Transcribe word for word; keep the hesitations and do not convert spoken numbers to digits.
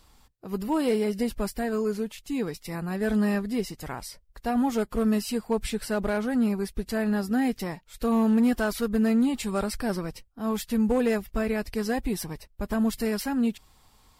Вдвое я здесь поставил из учтивости, а, наверное, в десять раз. К тому же, кроме сих общих соображений, вы специально знаете, что мне-то особенно нечего рассказывать, а уж тем более в порядке записывать, потому что я сам ничего...